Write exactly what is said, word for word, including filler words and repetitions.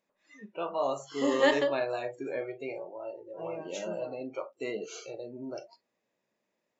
drop out of school, live my life, do everything I want in that oh, one yeah, year, and then dropped it, and then like